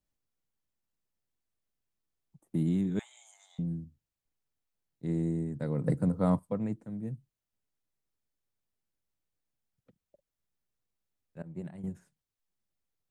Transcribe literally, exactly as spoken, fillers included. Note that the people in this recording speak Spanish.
Sí, oye, eh, ¿te acordás cuando jugábamos Fortnite también? También años.